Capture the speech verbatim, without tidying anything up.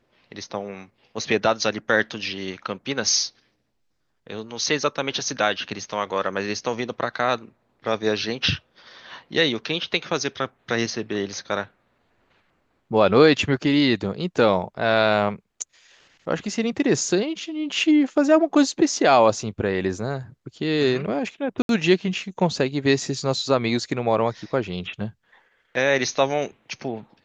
Eles estão hospedados ali perto de Campinas. Eu não sei exatamente a cidade que eles estão agora, mas eles estão vindo pra cá pra ver a gente. E aí, o que a gente tem que fazer pra pra receber eles, cara? Boa noite, meu querido. Então, ah, eu acho que seria interessante a gente fazer alguma coisa especial assim pra eles, né? Porque Uhum. não é- acho que não é todo dia que a gente consegue ver esses nossos amigos que não moram aqui com a gente, né? É, eles estavam, tipo,